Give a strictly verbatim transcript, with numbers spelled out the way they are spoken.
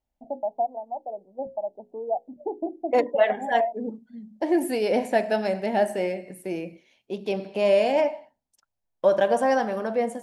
pasarla, ¿no? Pero entonces, ¿para qué estudiar? Eh, claro, exacto. Sí, exactamente, es así, sí. Y que, que otra cosa que también uno piensa